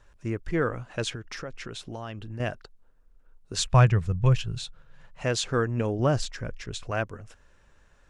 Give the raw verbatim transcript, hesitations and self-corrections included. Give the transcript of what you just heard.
The Epeira has her treacherous limed net. The spider of the bushes has her no less treacherous labyrinth.